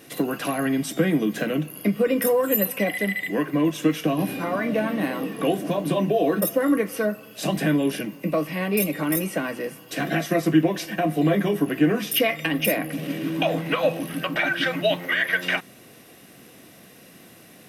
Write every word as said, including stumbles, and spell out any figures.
For retiring in Spain, Lieutenant. Inputting coordinates, Captain. Work mode switched off. Powering down now. Golf clubs on board. Affirmative, sir. Suntan lotion. In both handy and economy sizes. Tapas recipe books and flamenco for beginners. Check and check. Oh no! The pension won't make it, Captain.